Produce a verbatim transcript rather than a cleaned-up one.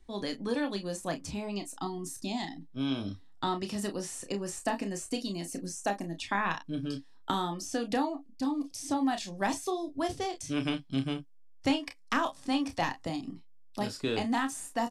it literally was like tearing its own skin. Mm. Um, because it was it was stuck in the stickiness. It was stuck in the trap. Mm-hmm. Um, so don't don't so much wrestle with it. Mm-hmm. Mm-hmm. Think outthink that thing. Like, that's good. And that's that's